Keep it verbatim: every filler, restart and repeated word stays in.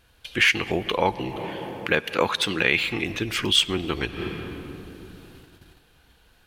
Zwischen Rotaugen bleibt auch zum Laichen in den Flussmündungen.